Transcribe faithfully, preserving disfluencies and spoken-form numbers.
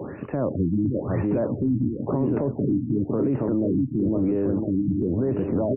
It's terrible. That consultancy for at least one year, this, that,